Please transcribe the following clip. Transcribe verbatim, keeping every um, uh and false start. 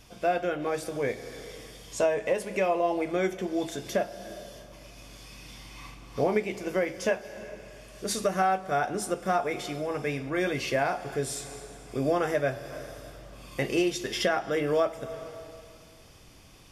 They're doing most of the work. So as we go along, we move towards the tip. And when we get to the very tip, this is the hard part, and this is the part we actually want to be really sharp, because we want to have a, an edge that's sharp leading right up to the